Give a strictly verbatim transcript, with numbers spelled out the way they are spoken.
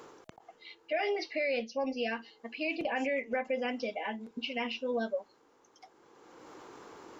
During this period, Swansea appeared to be underrepresented at an international level.